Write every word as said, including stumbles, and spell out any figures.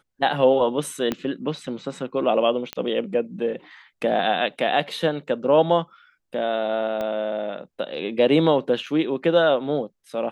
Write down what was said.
لا هو بص الفيلم، بص المسلسل كله على بعضه مش طبيعي بجد. ك... كأكشن، كدراما، ك جريمة وتشويق وكده موت صراحة.